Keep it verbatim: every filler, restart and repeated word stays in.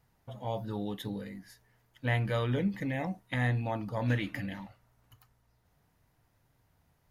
of the waterways: Llangollen Canal and Montgomery Canal.